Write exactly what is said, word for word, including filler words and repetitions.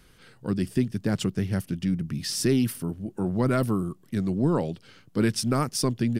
or they think that that's what they have to do to be safe or or whatever in the world, but it's not something